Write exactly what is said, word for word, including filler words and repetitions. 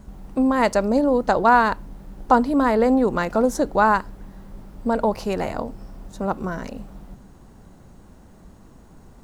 มายอาจจะไม่รู้แต่ว่าตอนที่มายเล่นอยู่มายก็รู้สึกว่ามันโอเคแล้วสำหรับมาย